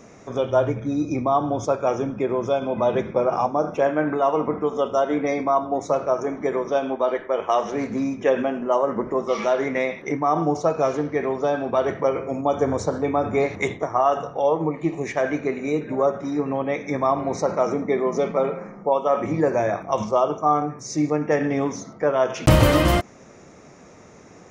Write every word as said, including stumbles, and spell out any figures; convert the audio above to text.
ज़रदारी की इमाम मूसा काज़िम के रोज़ा मुबारक पर आमद। चेयरमैन बिलावल भुट्टो ज़रदारी ने इमाम मूसा काज़िम के रोज़ा मुबारक पर हाज़िरी दी। चेयरमैन बिलावल भुट्टो ज़रदारी ने इमाम मूसा काज़िम के रोज़ा मुबारक पर उम्मत मुसल्लिमा के इत्तेहाद और मुल्की खुशहाली के लिए दुआ की। उन्होंने इमाम मूसा काज़िम के रोज़े पर पौधा भी लगाया। अफजाल खान, सी वन टेन न्यूज़, कराची।